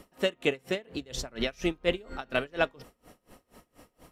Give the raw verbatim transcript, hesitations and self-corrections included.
hacer crecer y desarrollar su imperio a través de la construcción